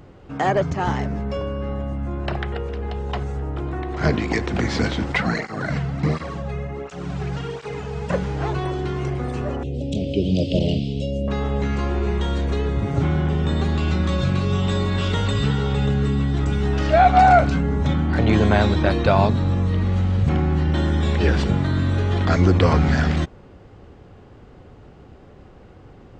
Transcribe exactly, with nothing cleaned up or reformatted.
at a time. How'd you get to be such a train wreck? Not giving up on. Are you the man with that dog? Yes, I'm the dog man.